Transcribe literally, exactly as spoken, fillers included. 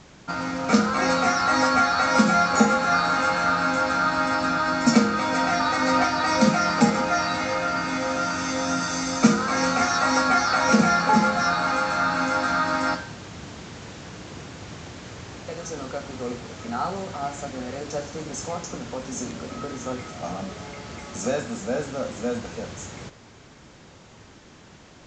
Kako doli u finalu, a sada je red četvrti skočko na potezu Igor. Igor, izvolite. Hvala. Zvezda, Zvezda, Zvezda, Herc.